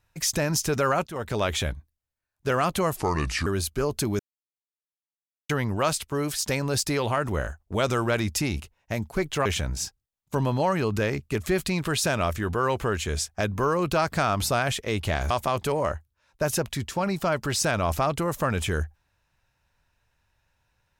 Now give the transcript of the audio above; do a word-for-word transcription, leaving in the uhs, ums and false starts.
extends to their outdoor collection. Their outdoor furniture is built to withstand rust-proof stainless steel hardware, weather-ready teak, and quick-dry cushions. For Memorial Day, get fifteen percent off your Burrow purchase at burrow.com slash ACAST off outdoor. That's up to twenty-five percent off outdoor furniture.